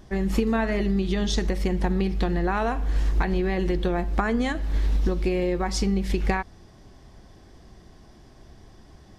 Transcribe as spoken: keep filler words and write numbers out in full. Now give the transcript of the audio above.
por encima del millón setecientas mil toneladas a nivel de toda España, lo que va a significar